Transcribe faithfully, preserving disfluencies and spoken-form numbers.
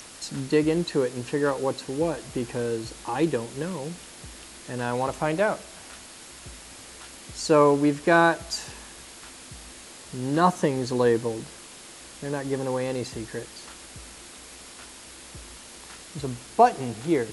to dig into it and figure out what's what, because I don't know and I want to find out. So we've got nothing's labeled. They're not giving away any secrets. There's a button here.